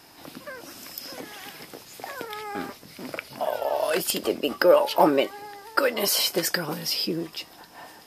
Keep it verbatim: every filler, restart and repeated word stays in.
Oh, is she the big girl? Oh my goodness, this girl is huge.